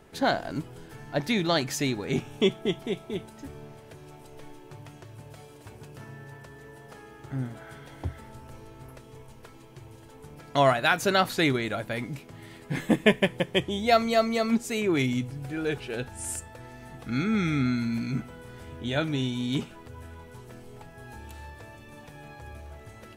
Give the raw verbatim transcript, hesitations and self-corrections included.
turn. I do like seaweed. Alright, that's enough seaweed, I think. Yum, yum, yum, seaweed. Delicious. Mmm. Yummy.